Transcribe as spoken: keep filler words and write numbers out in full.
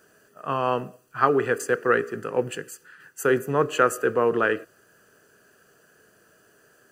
um, how we have separated the objects. So it's not just about like